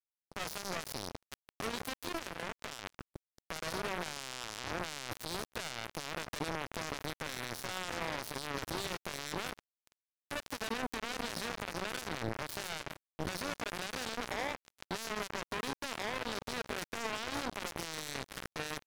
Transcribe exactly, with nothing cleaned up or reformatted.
pasando así. El que tiene ropa para ir a una, una fiesta, que ahora tenemos todos los tipos de egresados, seguir la fiesta y demás, prácticamente va a llevar para Guarani. O sea, la lleva para Guarani o le da una pastorita o le pide prestado a alguien para que eh,